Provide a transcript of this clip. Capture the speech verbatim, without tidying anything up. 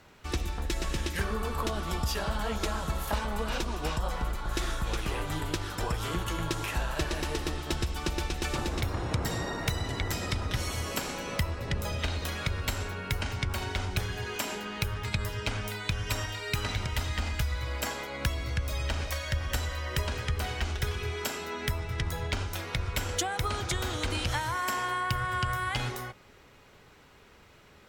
如果你这样反问我，我愿意，我一定肯。